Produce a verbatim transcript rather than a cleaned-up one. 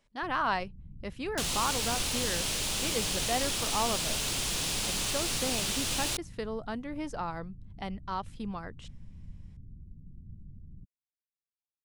Not I. If you are bottled up here, it is the better for all of us. And so saying, he tucked his fiddle under his arm, and off he marched.